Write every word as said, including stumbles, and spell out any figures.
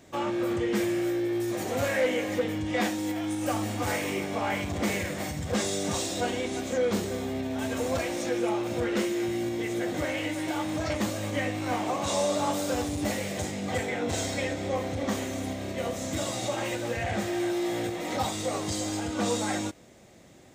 Where you can get some money by here. Money's true, and the wenches are pretty. It's the greatest place getting the whole of the city. If you're looking for food, you'll still find it there. Cockroach and low life.